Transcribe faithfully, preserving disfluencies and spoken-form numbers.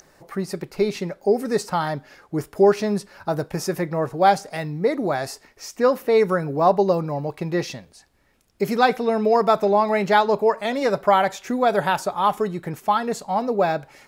Precipitation over this time, with portions of the Pacific Northwest and Midwest still favoring well below normal conditions. If you'd like to learn more about the long-range outlook or any of the products TrueWeather has to offer, you can find us on the web